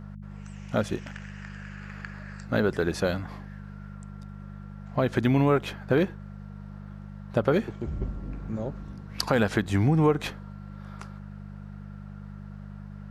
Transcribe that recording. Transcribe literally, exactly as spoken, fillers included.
Ah si. Ah, il va te la laisser rien. Oh, il fait du moonwalk, t'as vu? T'as pas vu? Non. Oh, il a fait du moonwalk.